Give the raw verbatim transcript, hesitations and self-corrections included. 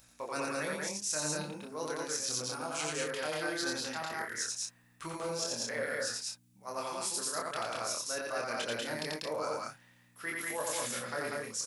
But when the cranes send the wilderness is a menagerie of tigers and tapirs, pumas and bears, while a host of reptiles, led by the gigantic boa, creep forth from their hidings